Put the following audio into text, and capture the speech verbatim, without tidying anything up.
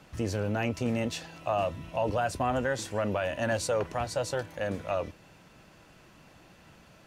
These are the nineteen inch uh, all-glass monitors run by an N S O processor, and uh,